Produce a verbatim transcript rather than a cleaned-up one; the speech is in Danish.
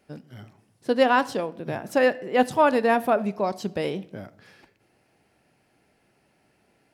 Ja. Så det er ret sjovt, det der. Så jeg, jeg tror, det er derfor, at vi går tilbage. Ja.